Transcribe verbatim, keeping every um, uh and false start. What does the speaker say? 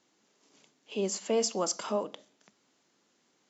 His face was cold.